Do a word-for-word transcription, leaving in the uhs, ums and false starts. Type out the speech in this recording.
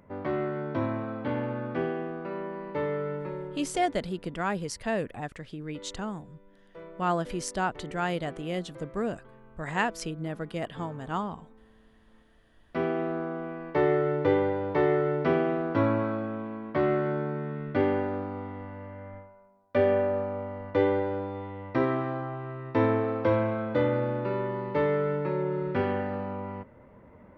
He said that he could dry his coat after he reached home, while if he stopped to dry it at the edge of the brook, perhaps he'd never get home at all.